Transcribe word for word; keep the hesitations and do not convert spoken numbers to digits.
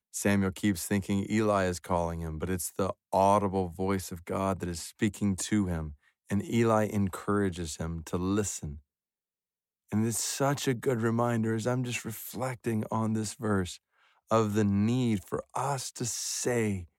Samuel keeps thinking Eli is calling him, but it's the audible voice of God that is speaking to him, and Eli encourages him to listen. And it's such a good reminder as I'm just reflecting on this verse of the need for us to say